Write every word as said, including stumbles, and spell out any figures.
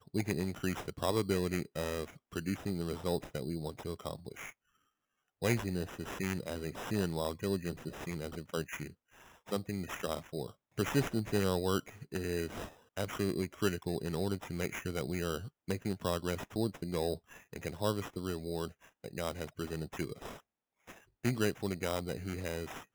we can increase the probability of producing the results that we want to accomplish. Laziness is seen as a sin, while diligence is seen as a virtue, something to strive for. Persistence in our work is absolutely critical in order to make sure that we are making progress towards the goal and can harvest the reward that God has presented to us. Be grateful to God that He has